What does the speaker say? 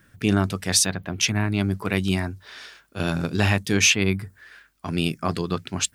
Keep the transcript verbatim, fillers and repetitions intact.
pillanatokért szeretem csinálni, amikor egy ilyen ö, lehetőség, ami adódott most